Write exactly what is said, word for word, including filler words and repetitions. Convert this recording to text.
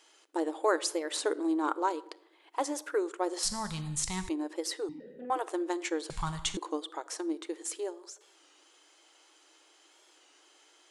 By the horse they are certainly not liked, as is proved by the snorting and stamping of his hoof when one of them ventures upon a too close proximity to his heels.